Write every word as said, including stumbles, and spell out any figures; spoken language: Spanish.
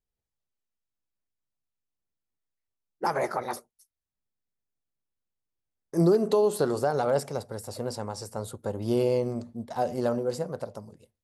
No, hombre, con las... No en todos se los dan, la verdad es que las prestaciones además están súper bien ah, y la universidad me trata muy bien.